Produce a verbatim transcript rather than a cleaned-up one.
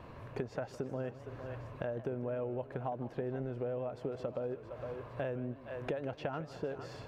consistently, uh, doing well, working hard in training as well. That's what it's about, and getting your chance. It's